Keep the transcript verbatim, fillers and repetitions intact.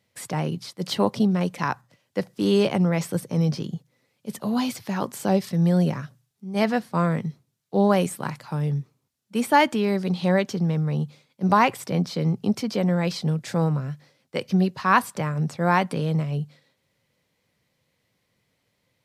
stage, the chalky makeup, the fear and restless energy. It's always felt so familiar, never foreign, always like home. This idea of inherited memory and by extension intergenerational trauma that can be passed down through our D N A